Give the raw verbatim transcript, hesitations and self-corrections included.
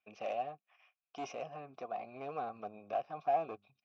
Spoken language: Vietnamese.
mình sẽ chia sẻ thêm cho bạn nếu mà mình đã khám phá được